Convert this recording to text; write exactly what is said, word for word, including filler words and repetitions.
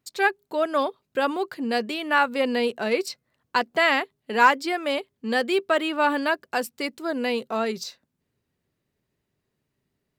महाराष्ट्रक कोनो प्रमुख नदी नाव्य नहि अछि आ तेँ राज्यमे नदी परिवहनक अस्तित्व नहि अछि।